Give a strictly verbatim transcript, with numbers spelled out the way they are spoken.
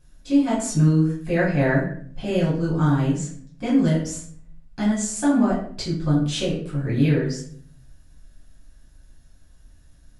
She had smooth, fair hair, pale blue eyes, thin lips, and a somewhat too plump shape for her years.